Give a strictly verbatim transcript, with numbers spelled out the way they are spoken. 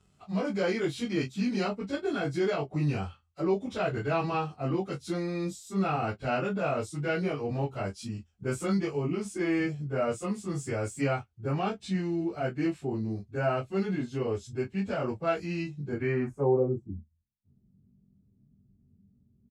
Marigayi Rashid Yakini ya fitar da Najeriya kunya a lokuta da dama a lokacin suna tare da su Daniel Omokachi da Sunday Oluse da Samson Siasia da Matthew Adefonu da Finidi George da Peter Rufai da dai sauransu.